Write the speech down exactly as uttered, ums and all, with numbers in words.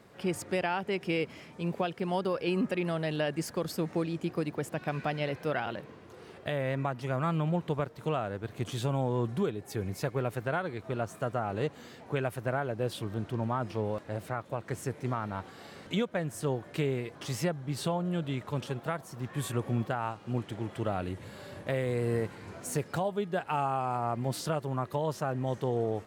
Che sperate che in qualche modo entrino nel discorso politico di questa campagna elettorale? È Magica, un anno molto particolare perché ci sono due elezioni, sia quella federale che quella statale. Quella federale adesso il ventuno maggio, eh, fra qualche settimana. Io penso che ci sia bisogno di concentrarsi di più sulle comunità multiculturali. Eh, se Covid ha mostrato una cosa in modo